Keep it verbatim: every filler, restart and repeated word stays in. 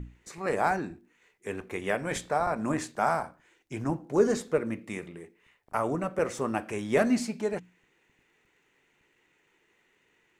Es real. El que ya no está, no está. Y no puedes permitirle a una persona que ya ni siquiera